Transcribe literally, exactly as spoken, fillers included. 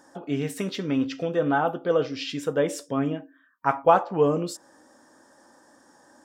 e recentemente condenado pela Justiça da Espanha a quatro anos